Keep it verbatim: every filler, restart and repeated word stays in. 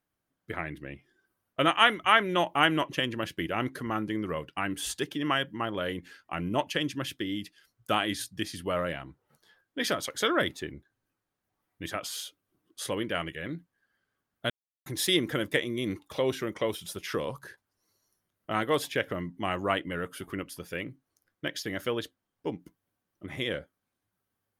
behind me. And I'm I'm not I'm not changing my speed. I'm commanding the road. I'm sticking in my, my lane. I'm not changing my speed. That is this is where I am. And he starts accelerating. And he starts slowing down again. And I can see him kind of getting in closer and closer to the truck. And I go to check on my right mirror because we're coming up to the thing. Next thing, I feel this bump. And here,